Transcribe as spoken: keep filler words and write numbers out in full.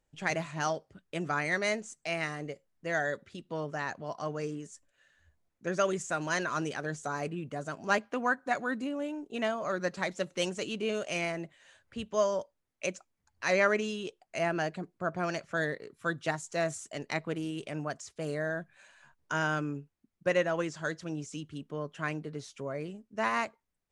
try to help environments, and there are people that will always, there's always someone on the other side who doesn't like the work that we're doing, you know, or the types of things that you do. And people, it's, I already am a comp- proponent for, for justice and equity and what's fair. Um, but it always hurts when you see people trying to destroy that.